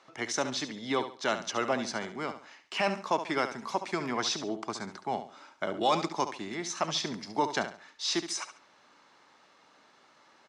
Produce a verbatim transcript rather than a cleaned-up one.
백삼십이억 잔, 절반 이상이고요. 캔 커피 같은 커피 음료가 십오 퍼센트고 원두 커피 삼십육억 잔, 십사